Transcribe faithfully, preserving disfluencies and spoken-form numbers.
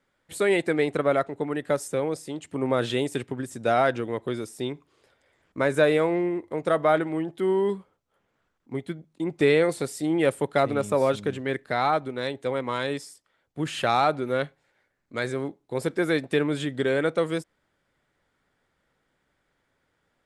sonhei também em trabalhar com comunicação, assim, tipo numa agência de publicidade, alguma coisa assim. Mas aí é um, é um trabalho muito, muito intenso, assim, é focado Sim, nessa lógica de sim. mercado, né? Então é mais puxado, né? Mas eu, com certeza, em termos de grana, talvez